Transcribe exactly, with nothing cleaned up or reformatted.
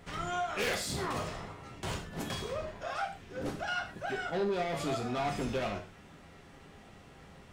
Yes! The only option is to knock him down.